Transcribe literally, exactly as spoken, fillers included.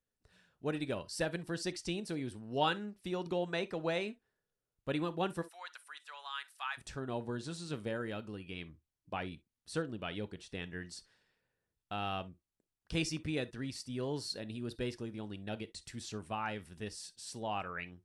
What did he go? seven for sixteen, so he was one field goal make away. But he went one for four at the free throw line, five turnovers. This was a very ugly game, by certainly by Jokic standards. Um, K C P had three steals, and he was basically the only Nugget to survive this slaughtering.